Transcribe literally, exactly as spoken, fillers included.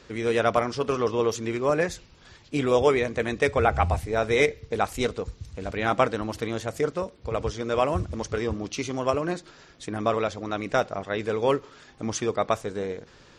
servido ya era para nosotros los duelos individuales y luego, evidentemente, con la capacidad de el acierto. En la primera parte no hemos tenido ese acierto con la posesión de balón, hemos perdido muchísimos balones, sin embargo, en la segunda mitad, a raíz del gol, hemos sido capaces de,